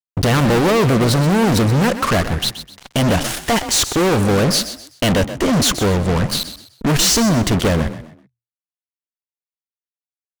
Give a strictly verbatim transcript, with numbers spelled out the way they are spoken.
Down below there was a noise of nutcrackers, and a fat squirrel voice and a thin squirrel voice were singing together.